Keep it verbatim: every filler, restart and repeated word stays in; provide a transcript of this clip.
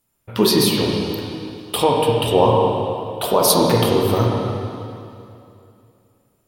Possession trente-trois trois cent quatre-vingts.